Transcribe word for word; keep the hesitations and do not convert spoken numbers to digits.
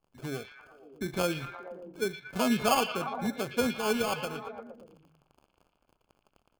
to it. Because it turns out that people think, oh yeah, but it's